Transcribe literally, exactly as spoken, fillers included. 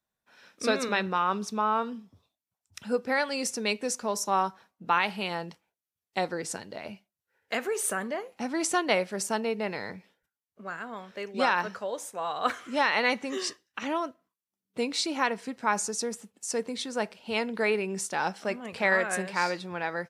So mm. it's my mom's mom, who apparently used to make this coleslaw by hand every Sunday. Every Sunday? Every Sunday for Sunday dinner. Wow. They love yeah. the coleslaw. Yeah. And I think, she, I don't think she had a food processor. So I think she was like hand grating stuff, like oh carrots gosh. and cabbage and whatever.